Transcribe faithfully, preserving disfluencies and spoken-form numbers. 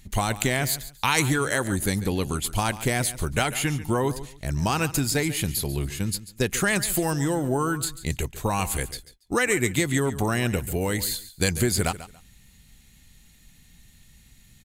podcast, I Hear Everything delivers podcast production, growth, and monetization solutions that transform your words into profit. Ready to give your brand a voice? Then visit